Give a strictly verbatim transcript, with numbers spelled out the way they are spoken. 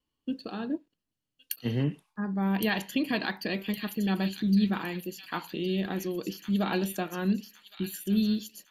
Rituale. Mhm. Aber ja, ich trinke halt aktuell keinen Kaffee mehr, aber ich liebe eigentlich Kaffee. Also ich liebe alles daran, wie es riecht.